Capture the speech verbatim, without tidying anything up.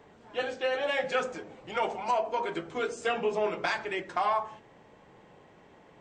You understand? It ain't just, to, you know, for motherfuckers to put symbols on the back of their car